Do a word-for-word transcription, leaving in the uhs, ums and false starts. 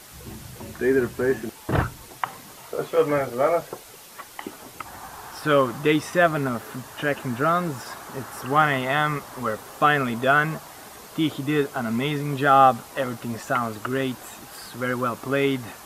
Day trofejši. Kas šodien zvanas? So, day seven of tracking drones. It's one A M We're finally done. Tiki did an amazing job. Everything sounds great. It's very well played.